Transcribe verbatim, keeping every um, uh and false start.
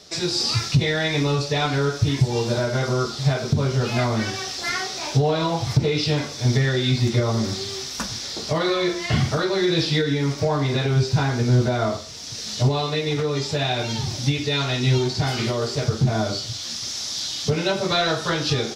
Nicest, caring, and most down-to-earth people that I've ever had the pleasure of knowing. Loyal, patient, and very easygoing. Earlier, earlier this year, you informed me that it was time to move out. And while it made me really sad, deep down I knew it was time to go our separate paths. But enough about our friendship.